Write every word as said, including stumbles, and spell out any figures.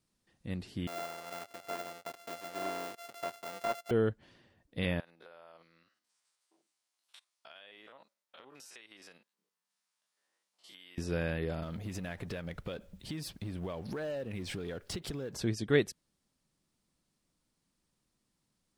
and he and um, I don't I wouldn't say he's an he's a um, he's an academic, but he's he's well read and he's really articulate, so he's a great